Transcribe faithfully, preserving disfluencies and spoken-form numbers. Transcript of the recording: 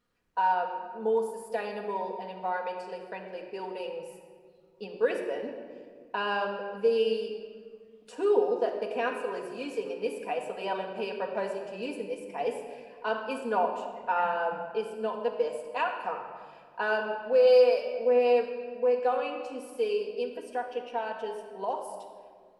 um, more sustainable and environmentally friendly buildings in Brisbane, um, the tool that the council is using in this case, or the L N P are proposing to use in this case, um, is not um, is not the best outcome. Um, we're, we're, we're going to see infrastructure charges lost